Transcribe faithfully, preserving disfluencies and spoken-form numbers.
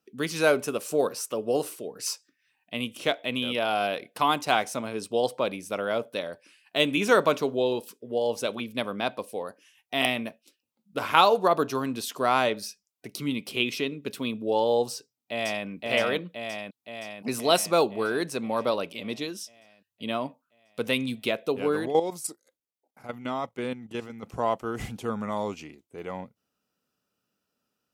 reaches out into the force, the wolf force, and he and he yep. uh, contacts some of his wolf buddies that are out there. And these are a bunch of wolf wolves that we've never met before. And the how Robert Jordan describes the communication between wolves and Perrin and, and, and is less and, about and, words and more about like images, and, you know. But then you get the yeah, word. The wolves have not been given the proper terminology. They don't.